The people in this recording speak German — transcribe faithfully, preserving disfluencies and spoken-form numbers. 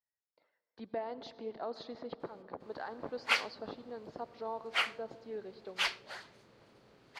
Die Band spielt ausschließlich Punk mit Einflüssen aus verschiedenen Subgenres dieser Stilrichtung.